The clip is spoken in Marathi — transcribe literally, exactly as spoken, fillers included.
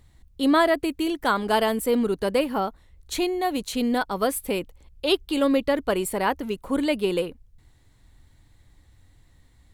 इमारतीतील कामगारांचे मृतदेह छिन्नविछिन्न अवस्थेत एक किलोमीटर परिसरात विखुरले गेले.